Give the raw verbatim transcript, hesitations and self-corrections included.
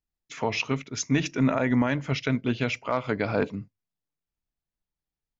Die Vorschrift ist nicht in allgemeinverständlicher Sprache gehalten.